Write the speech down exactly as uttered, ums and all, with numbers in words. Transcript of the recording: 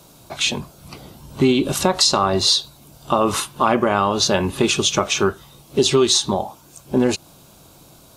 action. The effect size of eyebrows and facial structure is really small, and there's